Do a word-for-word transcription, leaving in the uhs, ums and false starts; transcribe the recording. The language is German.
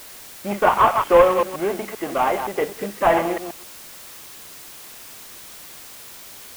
Die verabscheuungswürdigste Weise der Zuteilung